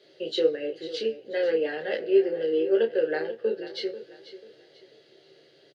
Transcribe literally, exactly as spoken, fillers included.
I geometrici Narayana diede una regola per l'arco di